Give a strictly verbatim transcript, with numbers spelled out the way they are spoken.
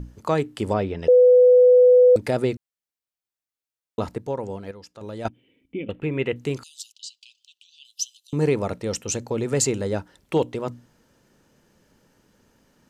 Kaikki vaiennet kävi Lahti Porvoon edustalla ja tiedot pimitettiin kansalta sekä merivartiosto sekoili vesillä ja tuottivat